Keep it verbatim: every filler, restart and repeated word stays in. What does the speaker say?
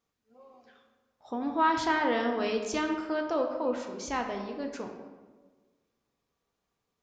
红花砂仁为姜科豆蔻属下的一个种。